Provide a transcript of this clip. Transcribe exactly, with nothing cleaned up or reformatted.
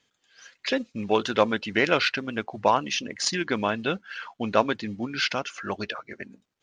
Clinton wollte damit die Wählerstimmen der kubanischen Exilgemeinde und damit den Bundesstaat Florida gewinnen.